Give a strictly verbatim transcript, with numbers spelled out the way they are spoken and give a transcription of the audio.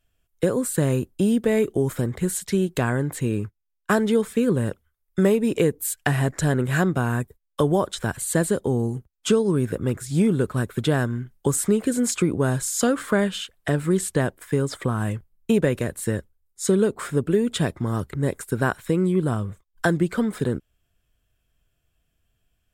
It'll say eBay Authenticity Guarantee. And you'll feel it. Maybe it's a head-turning handbag, a watch that says it all, jewelry that makes you look like the gem, or sneakers and streetwear so fresh, every step feels fly. eBay gets it. So look for the blue check mark next to that thing you love and be confident